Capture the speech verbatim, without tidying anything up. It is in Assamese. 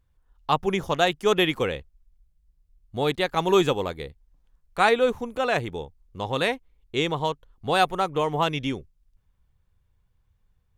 আপুনি সদায় কিয় দেৰি কৰে? মই এতিয়া কামলৈ যাব লাগে! কাইলৈ সোনকালে আহিব নহ'লে এই মাহত মই আপোনাক দৰমহা নিদিওঁ।